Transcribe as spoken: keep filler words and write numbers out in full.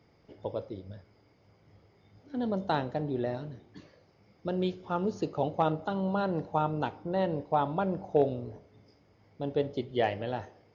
ปกติไหมนั่นน่ะมันต่างกันอยู่แล้วนะมันมีความรู้สึกของความตั้งมั่นความหนักแน่นความมั่นคงมันเป็นจิตใหญ่ไหมล่ะ